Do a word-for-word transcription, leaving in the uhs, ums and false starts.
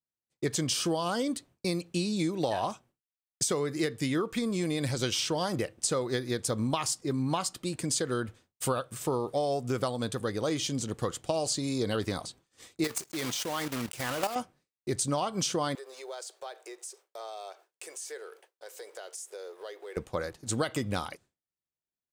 It's enshrined in E U law. Yeah. So it, it, the European Union has enshrined it. So it, it's a must. It must be considered for for all the development of regulations and approach policy and everything else. It's enshrined in Canada. It's not enshrined in the U S, but it's uh, considered. I think that's the right way to put it. It's recognized.